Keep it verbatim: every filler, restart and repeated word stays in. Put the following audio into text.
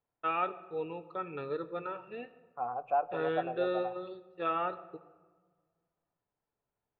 चार कोनों का नगर बना है हाँ हाँ, चार कोनों का एंड नगर बना है। चार को-